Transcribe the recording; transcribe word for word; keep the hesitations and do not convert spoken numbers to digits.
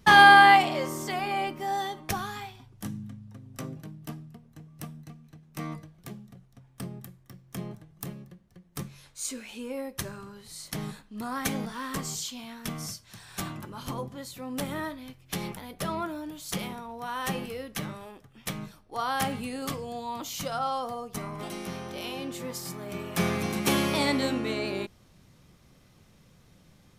I say goodbye. So here goes my last chance. I'm a hopeless romantic, and I don't understand why you don't, why you won't show your dangerously into me.